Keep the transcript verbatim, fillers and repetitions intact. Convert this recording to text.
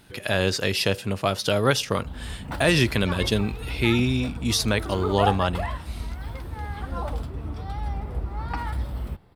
as a chef in a five-star restaurant. As you can imagine, he used to make a lot of money.